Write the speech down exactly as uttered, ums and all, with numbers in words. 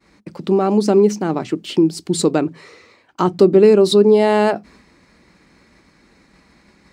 jako tu mámu zaměstnáváš určitým způsobem. A to byly rozhodně